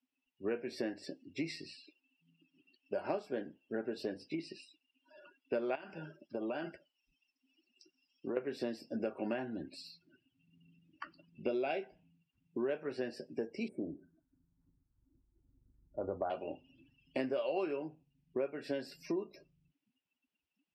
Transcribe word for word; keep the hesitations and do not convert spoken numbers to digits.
represents Jesus. The husband represents Jesus. The lamp, the lamp represents the commandments. The light represents the teaching of the Bible. And the oil represents fruit